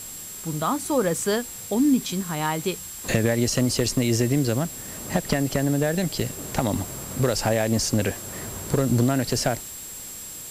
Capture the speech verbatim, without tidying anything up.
Bundan sonrası onun için hayaldi. E, belgeselin içerisinde izlediğim zaman hep kendi kendime derdim ki tamam, burası hayalin sınırı. Bundan ötesi artık